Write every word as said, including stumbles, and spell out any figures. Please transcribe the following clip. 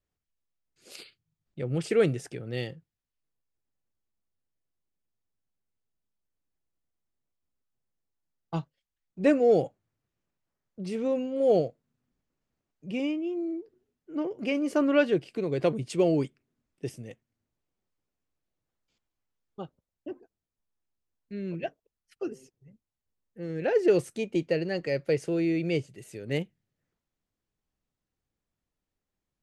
いや、面白いんですけどね。あ、でも、自分も芸人の、芸人さんのラジオ聞くのが多分一番多いですね。まあ、なんか、うん、ラそうですよね。うん、ラジオ好きって言ったらなんかやっぱりそういうイメージですよね。